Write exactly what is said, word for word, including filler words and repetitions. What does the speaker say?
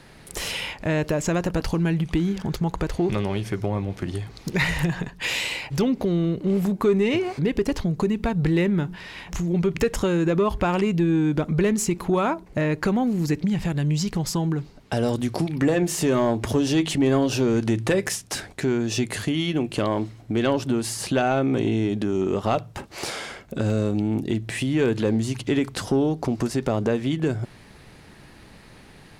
Euh, ça va, t'as pas trop le mal du pays, on te manque pas trop? Non, non, il fait bon à Montpellier. Donc on, on vous connaît, mais peut-être on connaît pas Blême. On peut peut-être d'abord parler de ben, Blême, c'est quoi? euh, Comment vous vous êtes mis à faire de la musique ensemble? Alors du coup, Blême, c'est un projet qui mélange des textes que j'écris, donc un mélange de slam et de rap, euh, et puis euh, de la musique électro composée par David.